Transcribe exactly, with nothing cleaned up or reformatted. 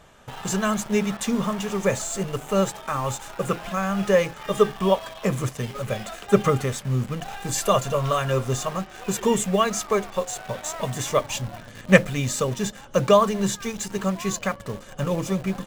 has announced nearly two hundred arrests in the first hours of the planned day of the Block Everything event. The protest movement that started online over the summer has caused widespread hotspots of disruption. Nepalese soldiers are guarding the streets of the country's capital and ordering people